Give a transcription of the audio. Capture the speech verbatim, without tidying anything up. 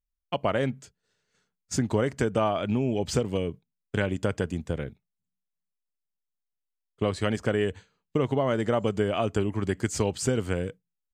aparent sunt corecte, dar nu observă realitatea din teren. Klaus Iohannis, care e preocupat mai degrabă de alte lucruri decât să observe